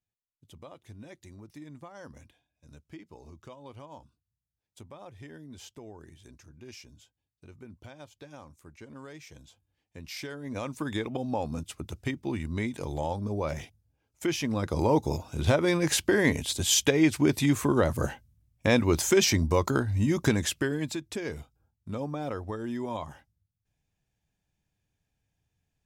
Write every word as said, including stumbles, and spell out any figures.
It's about connecting with the environment and the people who call it home. It's about hearing the stories and traditions that have been passed down for generations and sharing unforgettable moments with the people you meet along the way. Fishing like a local is having an experience that stays with you forever. And with Fishing Booker, you can experience it too, no matter where you are.